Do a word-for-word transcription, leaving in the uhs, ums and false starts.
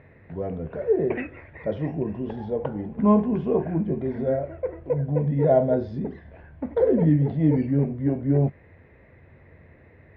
bwanga kale kasuku ntusiza ku bintu nontuusa okunjogeza gundi y'amazzi kale bye biki ebyo byo byo